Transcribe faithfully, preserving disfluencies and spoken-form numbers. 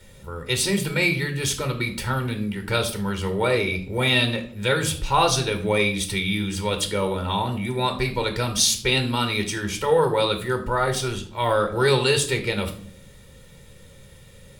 It seems to me you're just going to be turning your customers away when there's positive ways to use what's going on. You want people to come spend money at your store. Well, if your prices are realistic and